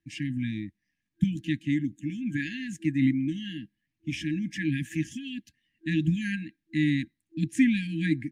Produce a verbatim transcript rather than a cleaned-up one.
עכשיו לטורקיה כאילו כלום, ואז כדי למנוע הישנות של הפיכות, ארדואן הוציא להורג